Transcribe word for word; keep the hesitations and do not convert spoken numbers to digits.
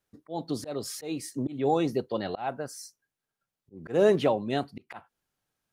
vírgula zero seis milhões de toneladas, um grande aumento de